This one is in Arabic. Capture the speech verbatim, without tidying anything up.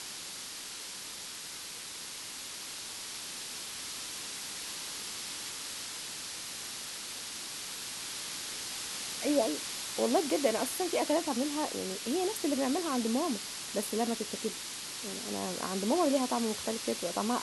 أيوه، أيوه، والله بجد أنا أساسًا في أكلات باعملها يعني هي نفس اللي بنعملها عند ماما، بس لمّا تتاكل، يعني أنا عند ماما ليها طعم مختلف كده بتبقى طعمها